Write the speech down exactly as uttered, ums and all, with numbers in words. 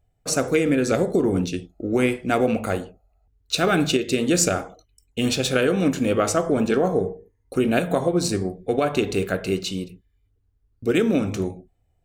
asa kweyemerezaho kurungi we nabo mukaye. Kyaba nikyetengesa enshashara y'omuntu nebaasa kwongerwaho kuri nayo kwaho obuzibu obwateteekateekire. Buri muntu